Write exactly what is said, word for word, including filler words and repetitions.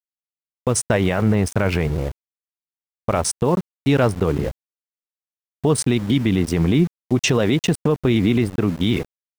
Постоянные сражения. Простор и раздолье. После гибели Земли у человечества появились другие,